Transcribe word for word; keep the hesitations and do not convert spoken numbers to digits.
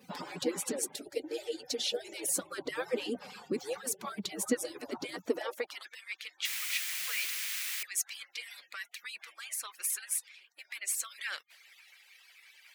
Protesters took a knee to show their solidarity with U S protesters over the death of African-American George Floyd, who was pinned down by three police officers in Minnesota.